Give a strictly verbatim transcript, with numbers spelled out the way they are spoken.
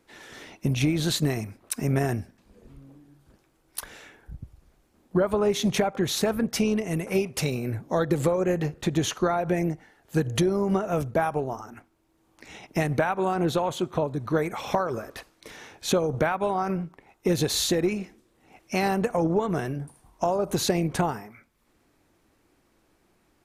In Jesus' name, amen. Revelation chapter seventeen and eighteen are devoted to describing the doom of Babylon. And Babylon is also called the Great Harlot. So Babylon is a city and a woman all at the same time.